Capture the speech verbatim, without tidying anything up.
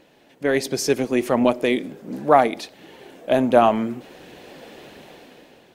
very specifically from what they write. And um,